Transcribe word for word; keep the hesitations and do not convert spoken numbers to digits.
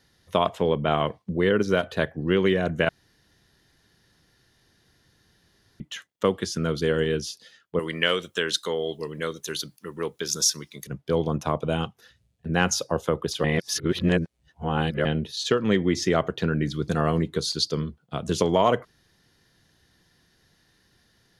thoughtful about where does that tech really add value, focus in those areas where we know that there's gold, where we know that there's a, a real business and we can kind of build on top of that. And that's our focus right now. And certainly we see opportunities within our own ecosystem. Uh, there's a lot of